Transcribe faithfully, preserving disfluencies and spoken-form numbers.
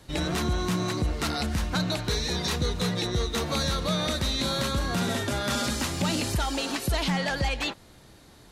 When he saw me, he said, hello, lady.